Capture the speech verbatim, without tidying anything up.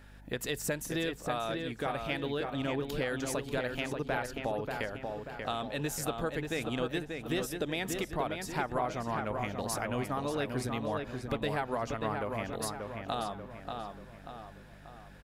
It's it's sensitive. It's, it's sensitive. Uh, you've got to handle it, you know, with care, just like you got to handle the basketball with care. Um, and this is the perfect thing. You know, this, this the Manscaped products have Rajon Rondo handles. I know he's not on the Lakers anymore, but they have Rajon Rondo handles. Um,